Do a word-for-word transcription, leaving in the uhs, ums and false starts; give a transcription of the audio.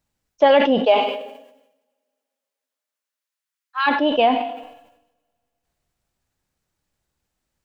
चलो ठीक है। हाँ ठीक है।